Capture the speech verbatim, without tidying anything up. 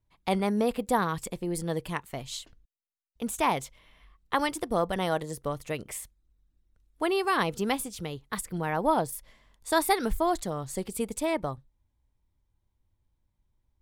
and then make a dart if he was another catfish. Instead, I went to the pub and I ordered us both drinks. When he arrived, he messaged me, asking where I was, so I sent him a photo so he could see the table.